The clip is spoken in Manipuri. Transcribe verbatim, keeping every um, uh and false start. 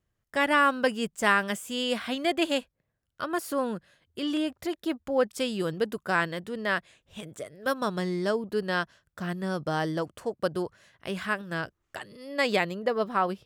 ꯀꯔꯥꯝꯕꯒꯤ ꯆꯥꯡ ꯑꯁꯤ ꯍꯩꯅꯗꯦꯍꯦ, ꯑꯃꯁꯨꯡ ꯏꯂꯦꯛꯇ꯭ꯔꯤꯛꯀꯤ ꯄꯣꯠ ꯆꯩ ꯌꯣꯟꯕ ꯗꯨꯀꯥꯟ ꯑꯗꯨꯅ ꯍꯦꯟꯖꯟꯕ ꯃꯃꯜ ꯂꯧꯗꯨꯅ ꯀꯥꯟꯅꯕ ꯂꯧꯊꯣꯛꯄꯗꯨ ꯑꯩꯍꯥꯛꯅ ꯀꯟꯅ ꯌꯥꯅꯤꯡꯗꯕ ꯐꯥꯎꯢ ꯫